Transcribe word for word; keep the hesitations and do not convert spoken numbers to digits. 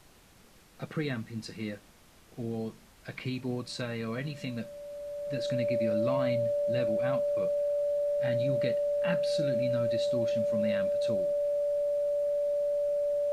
a preamp into here, or a keyboard, say, or anything that that's going to give you a line level output, and you'll get absolutely no distortion from the amp at all.